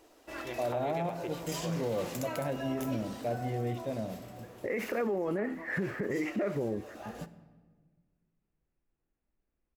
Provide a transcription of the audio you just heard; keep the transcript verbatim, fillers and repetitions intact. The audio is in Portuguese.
Parar, eu fico embora. Não perde dinheiro não, não perde dinheiro extra não. Extra é bom, né? Extra é bom.